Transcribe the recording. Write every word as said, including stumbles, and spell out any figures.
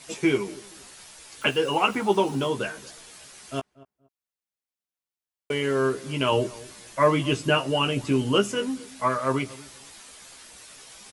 too. And a lot of people don't know that. Uh, where, you know, are we just not wanting to listen? Are, are we...